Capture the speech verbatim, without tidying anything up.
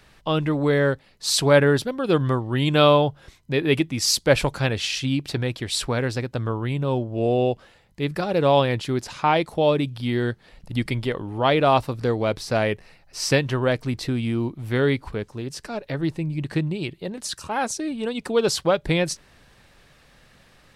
underwear, sweaters. Remember the merino? They, they get these special kind of sheep to make your sweaters. They get the merino wool. They've got it all, Andrew. It's high-quality gear that you can get right off of their website, sent directly to you very quickly. It's got everything you could need, and it's classy. You know, you can wear the sweatpants